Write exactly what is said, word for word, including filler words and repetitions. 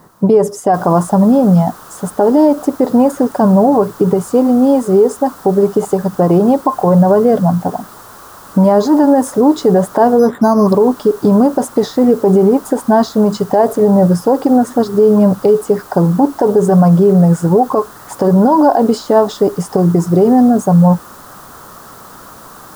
без всякого сомнения, составляет теперь несколько новых и доселе неизвестных публике стихотворений покойного Лермонтова. Неожиданный случай доставил их нам в руки, и мы поспешили поделиться с нашими читателями высоким наслаждением этих, как будто бы замогильных звуков, столь много обещавшие и столь безвременно замолкнуть.